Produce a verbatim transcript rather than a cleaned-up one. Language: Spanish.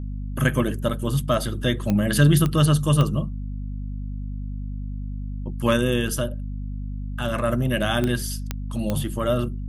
recolectar cosas para hacerte de comer. Si has visto todas esas cosas, ¿no? O puedes a- agarrar minerales como si fueras